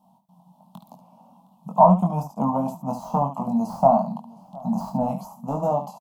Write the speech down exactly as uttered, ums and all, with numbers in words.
The alchemist erased the circle in the sand, and the snakes slithered